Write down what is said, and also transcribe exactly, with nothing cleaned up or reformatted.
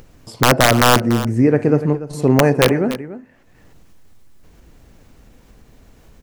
سمعت عنها، دي جزيرة كده في نص المايه تقريبا.